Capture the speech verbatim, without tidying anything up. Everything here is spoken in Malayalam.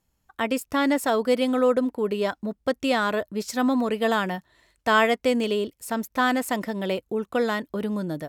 അടിസ്ഥാന സൗകര്യങ്ങളോടും കൂടിയ മുപ്പത്തിആറ് വിശ്രമമുറികളാണ് താഴത്തെ നിലയിൽ സംസ്ഥാന സംഘങ്ങളെ ഉൾക്കൊള്ളാൻ ഒരുങ്ങുന്നത്